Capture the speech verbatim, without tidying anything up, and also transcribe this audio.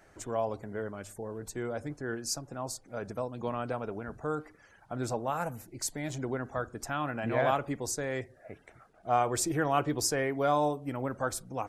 which we're all looking very much forward to. I think there is something else, uh, development going on down by the Winter Perk. Um, there's a lot of expansion to Winter Park, the town, and I know yeah. a lot of people say, hey, uh, we're hearing a lot of people say, well, you know, Winter Park's a lot